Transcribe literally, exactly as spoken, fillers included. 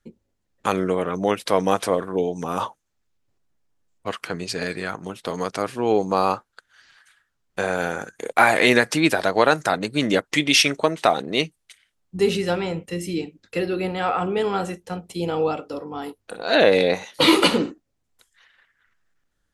Allora, molto amato a Roma, porca miseria, molto amato a Roma. Eh, ah, è in attività da quaranta anni, quindi ha più di cinquanta anni. Decisamente sì, credo che ne ha almeno una settantina, guarda ormai. Eh,